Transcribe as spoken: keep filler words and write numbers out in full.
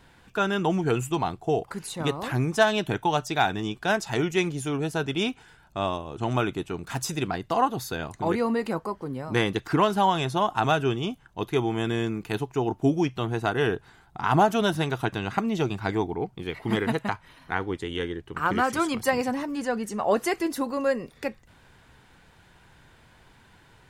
그러니까는 너무 변수도 많고 그쵸. 이게 당장에 될 것 같지가 않으니까 자율주행 기술 회사들이 어, 정말 이렇게 좀 가치들이 많이 떨어졌어요. 어려움을 겪었군요. 네, 이제 그런 상황에서 아마존이 어떻게 보면은 계속적으로 보고 있던 회사를 아마존에서 생각할 때는 합리적인 가격으로 이제 구매를 했다라고 이제 이야기를 좀 아마존 입장에서는 합리적이지만 어쨌든 조금은 그러니까